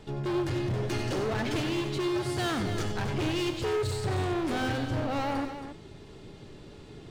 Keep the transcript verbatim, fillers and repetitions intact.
Oh, I hate you some, I hate you some, my love.